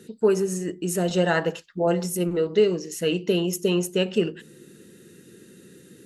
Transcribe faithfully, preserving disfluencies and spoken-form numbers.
coisa ex- exagerada que tu olha e dizer, meu Deus, isso aí tem isso, tem isso, tem aquilo.